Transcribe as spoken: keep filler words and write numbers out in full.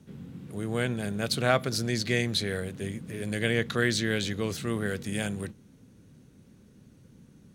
We win, and that's what happens in these games here. They, and they're going to get crazier as you go through here at the end. We're